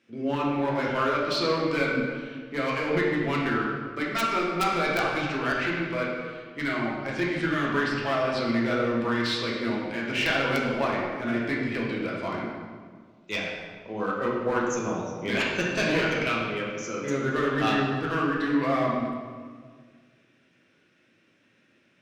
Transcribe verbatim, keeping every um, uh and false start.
one more lighthearted episode, then, you know, it'll make me wonder, like, not that, not that I doubt his direction, but, you know, I think if you're going to embrace the Twilight Zone, you got to embrace, like, you know, the shadow and the light, and I think that he'll do that fine. Yeah, or, or warts and all, you know, yeah. The comedy episodes. You know, they're going to redo, um, they're going to redo, um,